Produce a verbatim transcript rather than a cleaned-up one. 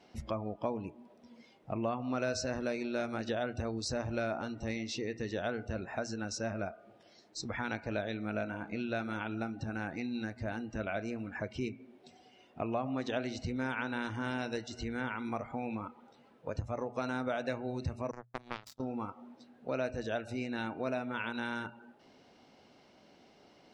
يفقهوا قولي. اللهم لا سهل إلا ما جعلته سهلا أنت إن شئت جعلت الحزن سهلا سبحانك لا علم لنا إلا ما علمتنا إنك أنت العليم الحكيم. اللهم اجعل اجتماعنا هذا اجتماعا مرحوما وتفرقنا بعده تفرقا معصوما ولا تجعل فينا ولا معنا